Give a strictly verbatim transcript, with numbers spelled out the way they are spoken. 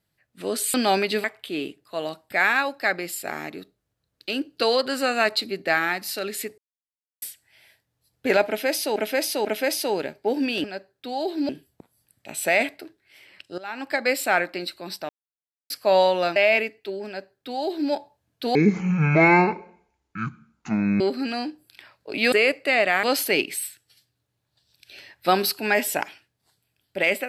Você, o nome de quê? Colocar o cabeçalho em todas as atividades solicitadas pela professora, professor, professora, por mim, na turma, tá certo? Lá no cabeçalho tem de constar escola, série, turma, turmo, turma e turno, e o D terá vocês. Vamos começar. Presta